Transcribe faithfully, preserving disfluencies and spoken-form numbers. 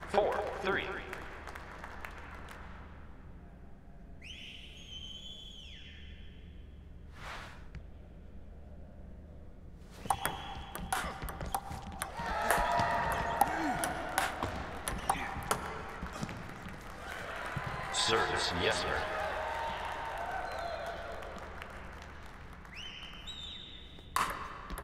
four, three. Service, yes, sir.